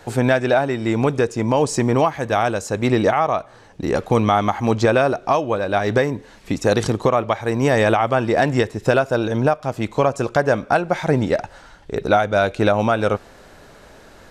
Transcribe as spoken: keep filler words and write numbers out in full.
في النادي الأهلي لمدة موسم واحد على سبيل الإعارة ليكون مع محمود جلال أول لاعبين في تاريخ الكرة البحرينية يلعبان لأندية الثلاثة العملاقة في كرة القدم البحرينية، إذ لعب كلاهما للرفاق